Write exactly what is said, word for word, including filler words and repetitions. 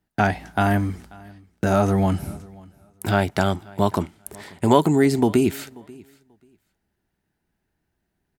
Hi, I'm the other one. Hi, Dom. Welcome. And welcome to Reasonable Beef.